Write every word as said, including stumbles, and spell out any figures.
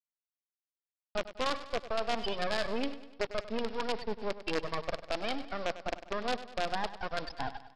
Actors que poden generar risc de patir alguna situació de maltractament en les persones d'edat avançada.